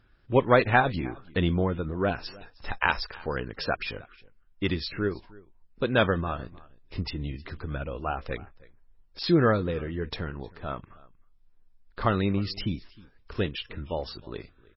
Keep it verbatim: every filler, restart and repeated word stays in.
What right have you, any more than the rest, to ask for an exception? It is true. But never mind, continued Cucumetto, laughing. Sooner or later your turn will come. Carlini's teeth clenched convulsively.